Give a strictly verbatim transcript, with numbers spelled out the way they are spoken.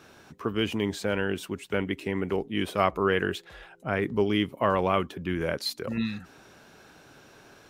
Provisioning centers, which then became adult use operators, I believe are allowed to do that still. Mm.